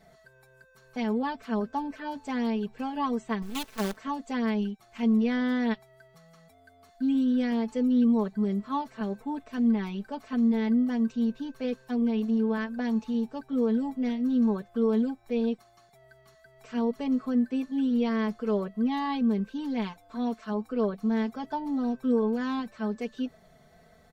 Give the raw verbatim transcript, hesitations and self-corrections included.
แต่ว่าเขาต้องเข้าใจเพราะเราสั่งให้เขาเข้าใจธัญญาลียาจะมีโหมดเหมือนพ่อเขาพูดคำไหนก็คำนั้นบางทีพี่เป๊กเอาไงดีวะบางทีก็กลัวลูกนะมีโหมดกลัวลูกเป๊กเขาเป็นคนติดลียาโกรธง่ายเหมือนพี่แหละพอเขาโกรธมาก็ต้องงอกลัวว่าเขาจะคิด